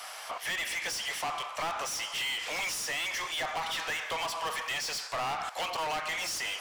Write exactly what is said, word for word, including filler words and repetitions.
verifica se de fato trata-se de um incêndio e a partir daí toma as providências para controlar aquele incêndio.